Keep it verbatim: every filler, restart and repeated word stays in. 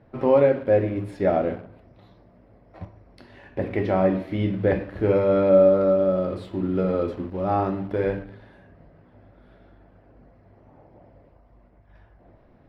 per iniziare, perché c'ha il feedback uh, sul, sul volante.